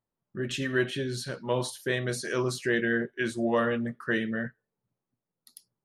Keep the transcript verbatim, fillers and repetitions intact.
Richie Rich's most famous illustrator is Warren Kramer.